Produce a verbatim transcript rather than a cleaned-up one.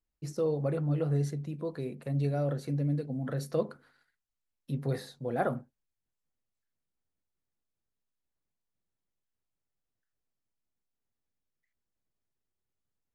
visto varios modelos de ese tipo que, que han llegado recientemente como un restock y pues volaron.